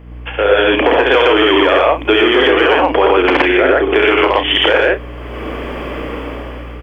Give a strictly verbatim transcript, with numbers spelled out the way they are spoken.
euh, du professeur de yoga, de yoga, pour être exact, auquel je participais.